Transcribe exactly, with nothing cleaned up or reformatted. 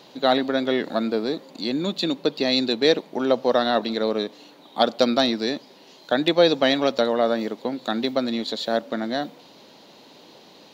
காலிப்பிடங்கள் வந்தது. எண்ணூற்றி முப்பத்தி ஐந்து பேர் உள்ளே போகிறாங்க அப்படிங்கிற ஒரு அர்த்தம் தான் இது. கண்டிப்பாக இது பயனுள்ள தகவலாக தான் இருக்கும். கண்டிப்பாக இந்த நியூஸை ஷேர் பண்ணுங்கள்.